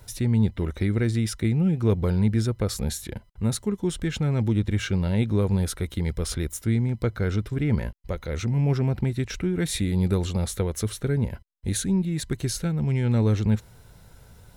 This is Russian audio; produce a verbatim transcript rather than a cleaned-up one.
с теми не только евразийской, но и глобальной безопасности. Насколько успешно она будет решена и, главное, с какими последствиями, покажет время. Пока же мы можем отметить, что и Россия не должна оставаться в стороне. И с Индией, и с Пакистаном у нее налажены